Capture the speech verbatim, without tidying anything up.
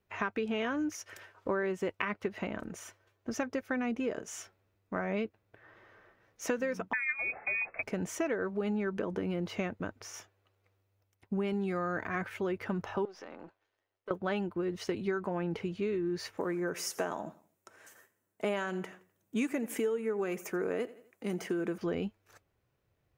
happy hands or is it active hands? Those have different ideas, right? So there's all to consider when you're building enchantments, when you're actually composing the language that you're going to use for your spell. And you can feel your way through it intuitively.